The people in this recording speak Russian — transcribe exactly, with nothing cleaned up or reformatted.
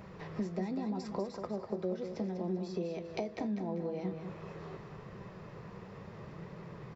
Здания Московского художественного музея — это новые.